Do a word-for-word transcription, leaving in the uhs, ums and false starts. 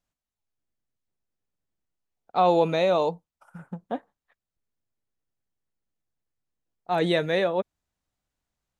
哦，我没有。啊，也没有。